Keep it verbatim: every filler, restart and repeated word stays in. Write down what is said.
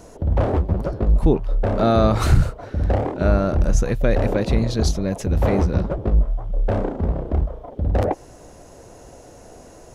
Cool. Uh, uh, so if I if I change this to, let's say, the phaser.